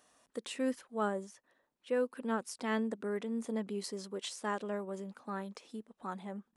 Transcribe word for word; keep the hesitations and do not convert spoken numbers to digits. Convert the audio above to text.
The truth was, Joe could not stand the burdens and abuses which Sadler was inclined to heap upon him.